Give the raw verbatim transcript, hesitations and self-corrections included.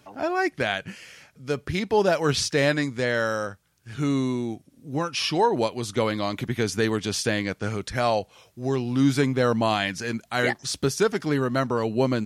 I like that. The people that were standing there who weren't sure what was going on because they were just staying at the hotel were losing their minds. And I yes. specifically remember a woman